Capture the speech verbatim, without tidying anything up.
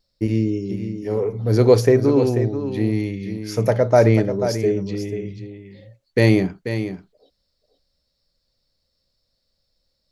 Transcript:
E eu, mas eu gostei mas eu gostei do, do de Santa de Catarina, Santa Catarina, gostei gostei de de Penha. Penha.